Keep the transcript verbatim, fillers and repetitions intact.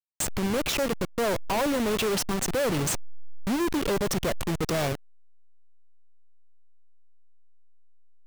So make sure to fulfill all your major responsibilities. You will be able to get through the day.